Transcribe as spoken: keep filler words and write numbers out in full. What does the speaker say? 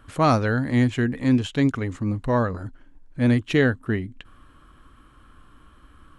Father answered indistinctly from the parlor, and a chair creaked.